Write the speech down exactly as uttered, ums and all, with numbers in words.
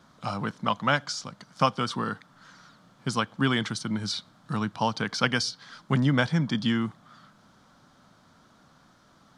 uh, with Malcolm X. Like, I thought those were, he's like really interested in his early politics. I guess when you met him, did you,